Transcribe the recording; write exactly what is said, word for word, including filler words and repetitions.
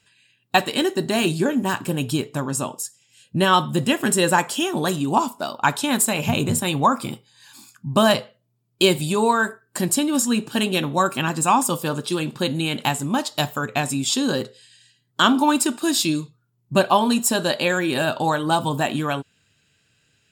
At the end of the day, you're not going to get the results. Now, the difference is I can lay you off though. I can't say, hey, this ain't working. But if you're continuously putting in work, and I just also feel that you ain't putting in as much effort as you should, I'm going to push you, but only to the area or level that you're